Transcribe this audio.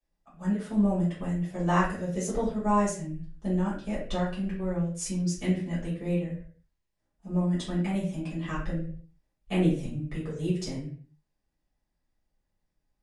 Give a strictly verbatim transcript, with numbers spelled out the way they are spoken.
A wonderful moment when, for lack of a visible horizon, the not yet darkened world seems infinitely greater. A moment when anything can happen, anything be believed in.